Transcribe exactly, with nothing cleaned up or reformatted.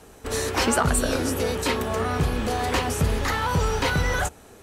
She's awesome.